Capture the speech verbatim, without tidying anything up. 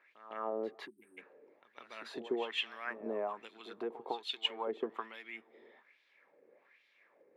uh, to me about a situation right now that was a difficult situation for maybe